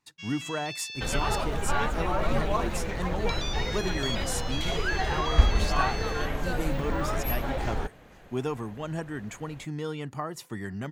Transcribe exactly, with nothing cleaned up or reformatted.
roof racks, exhaust kits, L E D headlights, and more. Whether you're into speed, power, or style, eBay Motors has got you covered. With over one hundred twenty-two million parts for your number